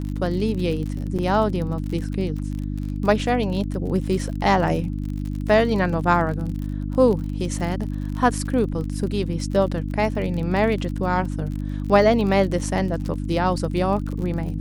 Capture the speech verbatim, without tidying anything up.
to alleviate the odium of these guilds by sharing it with his ally, Ferdinand of Aragon, who, he said, had scrupled to give his daughter Catherine in marriage to Arthur, while any male descendant of the House of York remained.